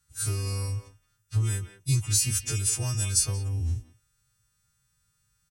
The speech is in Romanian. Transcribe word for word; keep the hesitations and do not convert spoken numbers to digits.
că inclusiv telefoanele sau